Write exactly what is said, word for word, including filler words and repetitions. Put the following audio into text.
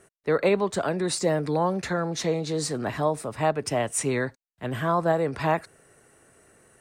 They're able to understand long-term changes in the health of habitats here and how that impacts